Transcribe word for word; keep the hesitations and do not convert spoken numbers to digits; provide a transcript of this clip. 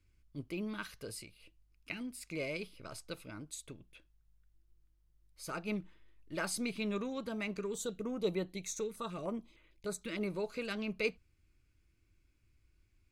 Und den macht er sich, ganz gleich, was der Franz tut. Sag ihm, lass mich in Ruhe oder mein großer Bruder wird dich so verhauen, dass du eine Woche lang im Bett